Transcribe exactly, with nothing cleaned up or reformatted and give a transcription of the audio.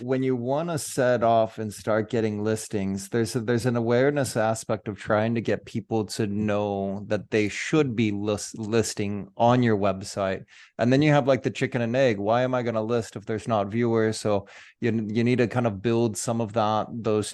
when you want to set off and start getting listings, there's a, there's an awareness aspect of trying to get people to know that they should be list, listing on your website. And then you have like the chicken and egg. Why am I going to list if there's not viewers? So you you need to kind of build some of that, those